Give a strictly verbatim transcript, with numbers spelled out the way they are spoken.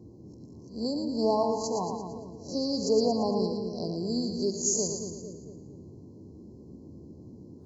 Lim Yao Chuan, K. Jayamani, and Lee Gek Sing.